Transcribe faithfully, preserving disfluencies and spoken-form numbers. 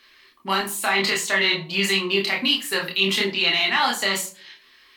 once scientists started using new techniques of ancient D N A analysis,